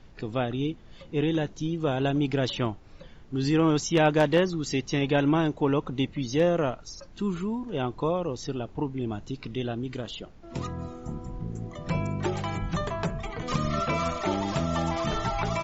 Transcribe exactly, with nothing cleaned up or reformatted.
variées et relatives à la migration. Nous irons aussi à Agadez où se tient également un colloque depuis hier, toujours et encore sur la problématique de la migration.